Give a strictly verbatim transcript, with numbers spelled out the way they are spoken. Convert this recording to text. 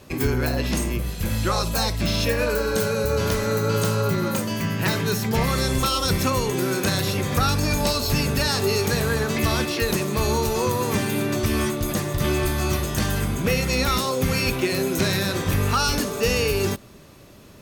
As she draws back to shove. And this morning Mama told her that she probably won't see Daddy very much anymore. Maybe on weekends and holidays.